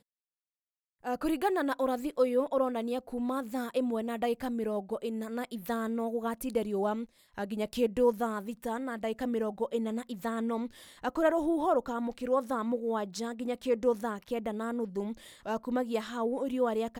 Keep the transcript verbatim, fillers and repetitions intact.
Kuringana na urathi uyu uronania kuma thaa imwe na ndagika mirongo ina na ithano gugatinda riua nginya kindu thaa thita na ndagika mirongo ina na ithano kuria ruhuho rukamukirwo thaa mugwanja nginya kindu thaa kenda na nuthu kumagia hau riua riaka